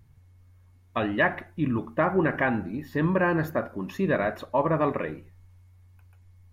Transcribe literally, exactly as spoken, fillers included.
El llac i l'octàgon a Kandy sempre han estat considerats obra del rei.